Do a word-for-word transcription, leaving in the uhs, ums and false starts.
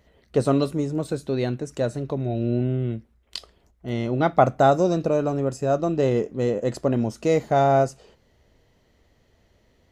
que son los mismos estudiantes que hacen como un, eh, un apartado dentro de la universidad donde eh, exponemos quejas.